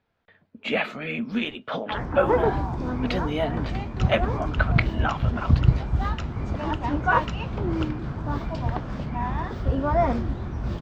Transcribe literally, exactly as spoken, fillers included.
Jeffrey really pulled a boner, but in the end, everyone could laugh about it. 이거는